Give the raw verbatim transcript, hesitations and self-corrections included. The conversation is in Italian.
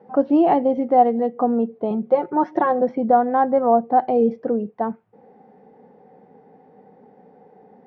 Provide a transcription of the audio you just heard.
così ai desideri del committente, mostrandosi donna devota e istruita.